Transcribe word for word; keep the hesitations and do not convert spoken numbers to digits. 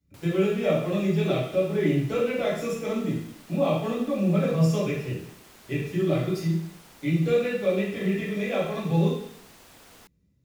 ଯେତେବେଳେ ବି ଆପଣ ନିଜ ଲାପଟପରେ इंटरनेट एक्सेस କରନ୍ତି ମୁଁ ଆପଣଙ୍କ ମୁହଁରେ ହସ ଦେଖେ ଏଥିରୁ ଲାଗୁଛି इंटरनेट कनेक्टिविटी को नहीं आपण बहुत